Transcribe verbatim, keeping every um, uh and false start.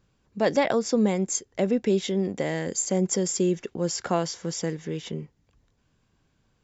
but that also meant every patient the centre saved was cause for celebration